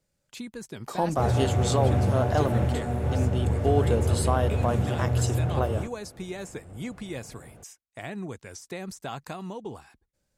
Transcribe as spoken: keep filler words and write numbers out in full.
Cheapest and combat is result per element in the order desired by the active player. U S P S and U P S rates, and with the Stamps dot com mobile app.